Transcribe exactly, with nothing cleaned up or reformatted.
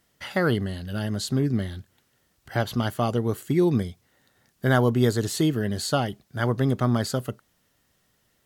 hairy man, and I am a smooth man. Perhaps my father will feel me. Then I will be as a deceiver in his sight, and I will bring upon myself a